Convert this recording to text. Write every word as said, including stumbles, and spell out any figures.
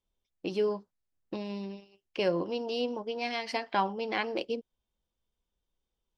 Ví dụ ừm, kiểu mình đi một cái nhà hàng sang trọng mình ăn mấy cái